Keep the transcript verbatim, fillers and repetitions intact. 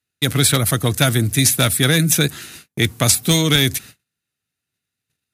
presso la Facoltà Adventista a Firenze e pastore